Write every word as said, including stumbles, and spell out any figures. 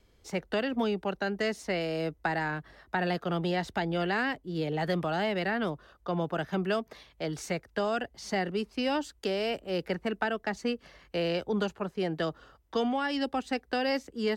Sectores muy importantes eh, para, para la economía española y en la temporada de verano, como por ejemplo el sector servicios, que eh, crece el paro casi eh, un dos por ciento. ¿Cómo ha ido por sectores y